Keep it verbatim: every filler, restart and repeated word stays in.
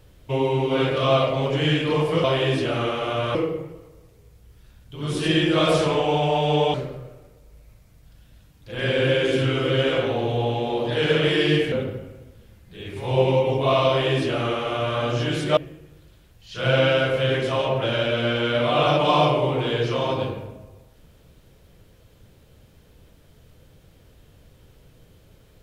Où est ta conduite au feu parisien? Douce citation. Tes yeux verront des rives, des faubourgs parisiens jusqu'à chef exemplaire à la bravoure légendaire.